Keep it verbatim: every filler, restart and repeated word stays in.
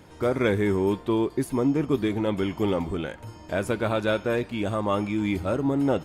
कर रहे हो तो इस मंदिर को देखना बिल्कुल न भूलें। ऐसा कहा जाता है कि यहाँ मांगी हुई हर मन्नत